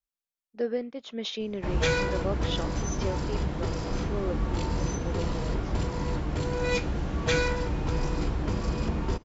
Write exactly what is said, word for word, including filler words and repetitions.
The vintage machinery in the workshop is still capable of thorough cleaning and moving molds.